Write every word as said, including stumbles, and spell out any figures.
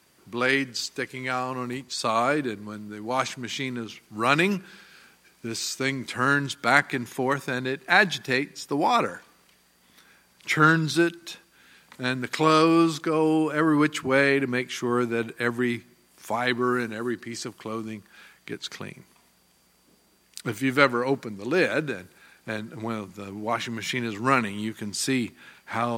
blades sticking out on each side, and when the washing machine is running, this thing turns back and forth and it agitates the water, churns it, and the clothes go every which way to make sure that every fiber and every piece of clothing gets clean. If you've ever opened the lid and, and when the washing machine is running, you can see how